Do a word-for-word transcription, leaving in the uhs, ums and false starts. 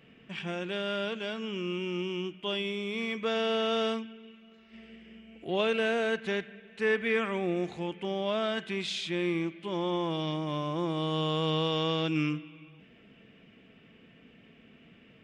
حلالا طيبا ولا تتبعوا خطوات الشيطان